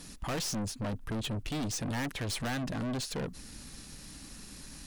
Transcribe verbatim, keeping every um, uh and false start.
Parsons might preach on peace, and actors Rand and undisturbed.